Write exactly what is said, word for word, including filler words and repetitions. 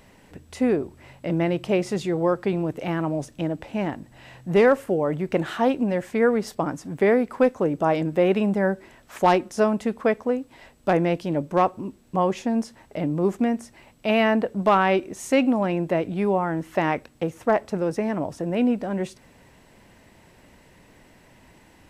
Two, in many cases you're working with animals in a pen. Therefore, you can heighten their fear response very quickly by invading their flight zone too quickly, by making abrupt motions and movements, and by signaling that you are in fact a threat to those animals, and they need to understand.